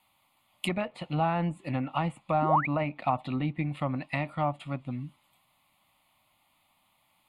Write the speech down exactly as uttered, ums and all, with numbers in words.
Gibbet lands in an ice-bound lake after leaping from an aircraft with them.